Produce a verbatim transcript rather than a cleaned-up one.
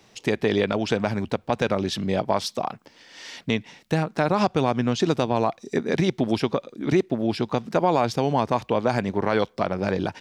taloustieteilijänä usein vähän niin kuin paternalismia vastaan. Niin tämä, tämä rahapelaaminen on sillä tavalla riippuvuus joka, riippuvuus, joka tavallaan sitä omaa tahtoa vähän niin kuin rajoittaa aina välillä.